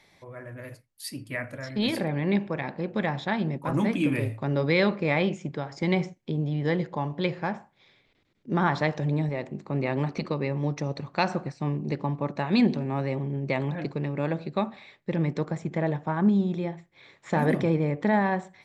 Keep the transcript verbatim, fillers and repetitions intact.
o a la, la psiquiatra, qué Sí, sé yo, reuniones por acá y por allá, y me con pasa un esto, que pibe. cuando veo que hay situaciones individuales complejas, más allá de estos niños dia- con diagnóstico, veo muchos otros casos que son de comportamiento, no de un Claro, diagnóstico neurológico, pero me toca citar a las familias, saber qué hay claro. detrás.